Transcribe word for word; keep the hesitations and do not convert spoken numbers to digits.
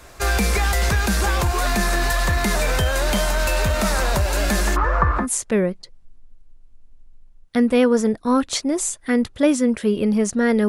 And spirit. And there was an archness and pleasantry in his manner